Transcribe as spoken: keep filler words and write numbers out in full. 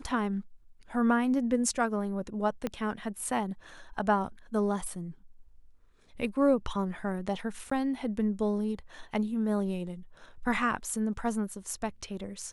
time, her mind had been struggling with what the Count had said about the lesson. It grew upon her that her friend had been bullied and humiliated, perhaps in the presence of spectators.